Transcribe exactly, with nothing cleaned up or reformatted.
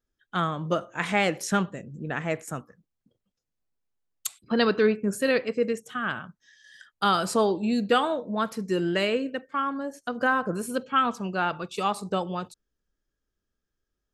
Um, but I had something, you know, I had something. Point number three, consider if it is time. Uh, so you don't want to delay the promise of God, because this is a promise from God, but you also don't want to